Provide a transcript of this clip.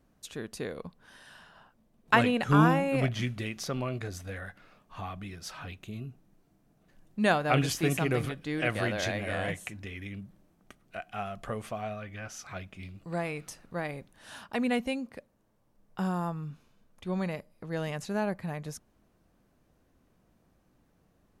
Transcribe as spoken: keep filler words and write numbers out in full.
It's true too. Like, I mean, who, I would you date someone because their hobby is hiking? No, that would I'm just, just thinking of to do every together, generic dating uh, profile, I guess. Hiking. Right, right. I mean, I think. Um, do you want me to really answer that, or can I just?